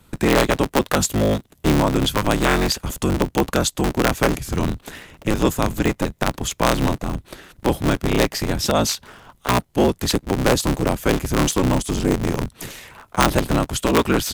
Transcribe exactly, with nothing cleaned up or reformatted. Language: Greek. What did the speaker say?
Συγχαρητήρια για το podcast μου. Είμαι ο Αντώνης Βαρβαγιάννης. Αυτό είναι το podcast των Κουραφέλκυθρων. Εδώ θα βρείτε τα αποσπάσματα που έχουμε επιλέξει για σας από τις εκπομπές των Κουραφέλκυθρων στο Νόστος Radio. Αν θέλετε να ακούσετε ολόκληρες τις